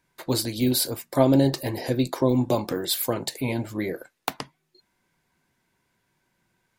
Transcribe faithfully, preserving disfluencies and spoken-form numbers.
was the use of prominent and heavy chrome bumpers front and rear.